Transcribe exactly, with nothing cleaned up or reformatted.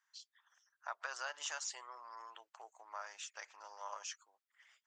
Apesar de já ser num mundo um pouco mais tecnológico